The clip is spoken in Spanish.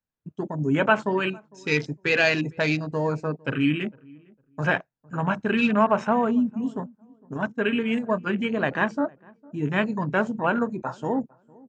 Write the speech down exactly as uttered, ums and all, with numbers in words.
Justo cuando ya pasó, él se desespera, él está viendo todo eso terrible. O sea, lo más terrible no ha pasado ahí incluso. Lo más terrible viene cuando él llega a la casa y le tenga que contar a su papá lo que pasó.